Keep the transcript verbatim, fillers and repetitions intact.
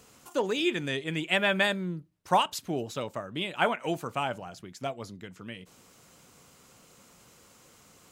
the lead in the in the M M M props pool so far. Me, I went oh for five last week, so that wasn't good for me.